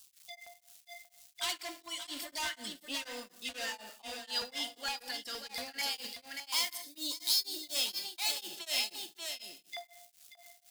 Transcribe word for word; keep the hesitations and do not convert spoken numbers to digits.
I completely forgotten. You, you have only a week left until the Q and A. Ask me anything, anything, anything.